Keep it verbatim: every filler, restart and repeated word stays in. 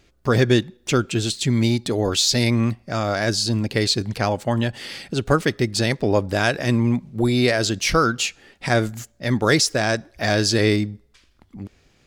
prohibit churches to meet or sing, uh, as in the case in California, is a perfect example of that. And we as a church have embraced that as a